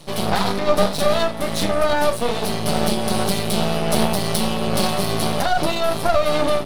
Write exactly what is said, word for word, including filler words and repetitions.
I feel the temperature rising.